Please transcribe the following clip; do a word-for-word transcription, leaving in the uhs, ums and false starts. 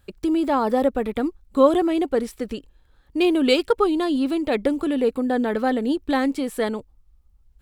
వ్యక్తి మీద ఆధారపడటం ఘోరమైన పరిస్థితి. నేను లేకపోయినా ఈవెంట్ అడ్డంకులు లేకుండా నడవాలని ప్లాన్ చేసాను.